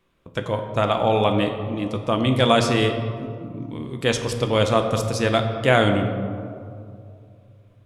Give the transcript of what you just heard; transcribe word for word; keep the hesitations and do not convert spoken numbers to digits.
Oletteko täällä olla, niin, niin tota, minkälaisia keskusteluja sä oot tästä siellä käynyt?